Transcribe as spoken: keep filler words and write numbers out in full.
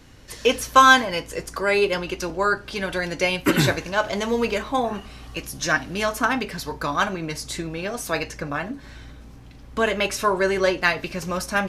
it's fun and it's it's great, and we get to work, you know, during the day and finish everything up. And then when we get home, it's giant meal time because we're gone and we miss two meals, so I get to combine them. But it makes for a really late night because most times